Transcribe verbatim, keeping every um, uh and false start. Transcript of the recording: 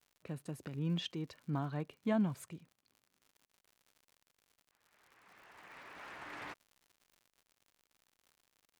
Orchesters Berlin steht Marek Janowski.